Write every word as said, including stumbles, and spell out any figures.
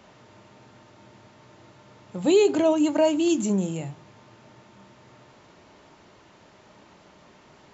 выиграл евровидение